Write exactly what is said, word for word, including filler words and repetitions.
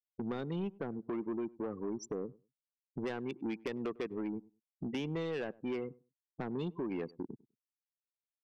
ইমানেই কাম কৰিবলৈ পোৱা হৈছে যে আমি উইকেণ্ডকে ধৰি দিনে ৰাতিয়ে কামেই কৰি আছো।